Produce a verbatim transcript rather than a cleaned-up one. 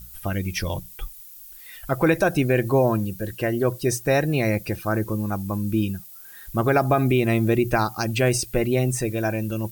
fare diciotto. A quell'età ti vergogni perché agli occhi esterni hai a che fare con una bambina, ma quella bambina in verità ha già esperienze che la rendono